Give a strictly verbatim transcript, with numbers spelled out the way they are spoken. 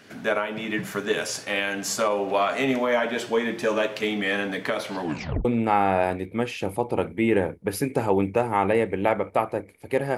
that I needed for this. And so uh, anyway, I just waited till that came in and the customer was كنا نتمشى فترة كبيرة، بس انت هونتها عليا باللعبة بتاعتك، فاكرها؟